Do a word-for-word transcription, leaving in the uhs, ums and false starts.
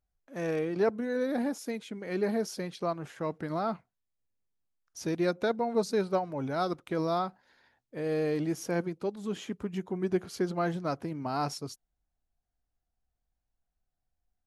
É, ele abriu, ele é recente, ele é recente lá no shopping lá. Seria até bom vocês dar uma olhada, porque lá é, eles servem todos os tipos de comida que vocês imaginar. Tem massas.